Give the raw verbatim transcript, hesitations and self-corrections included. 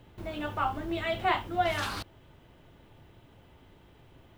ในกระเป๋ามันมี ไอแพด ด้วยอ่ะ